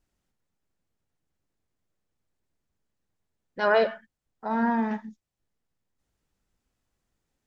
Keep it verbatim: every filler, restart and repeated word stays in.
لو عاي... اه